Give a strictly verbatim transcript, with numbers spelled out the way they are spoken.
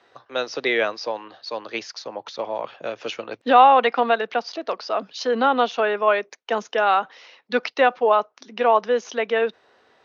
Men så det är ju en sån, sån risk som också har eh, försvunnit. Ja, och det kom väldigt plötsligt också. Kina annars har ju varit ganska duktiga på att gradvis lägga ut